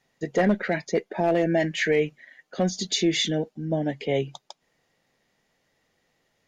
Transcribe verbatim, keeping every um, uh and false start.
The democratic parliamentary constitutional monarchy.